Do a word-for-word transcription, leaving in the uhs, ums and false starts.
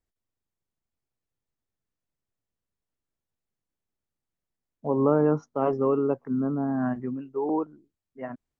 والله يا اسطى عايز اقول لك ان انا اليومين دول يعني